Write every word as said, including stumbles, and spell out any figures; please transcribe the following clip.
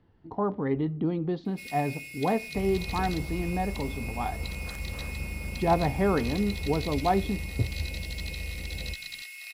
Incorporated, doing business as West Aid Pharmacy and Medical Supplies. Javaharian was a licensed